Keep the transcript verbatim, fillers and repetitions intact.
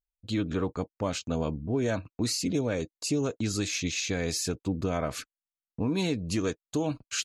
для рукопашного боя, усиливая тело и защищаясь от ударов. Умеет делать то, что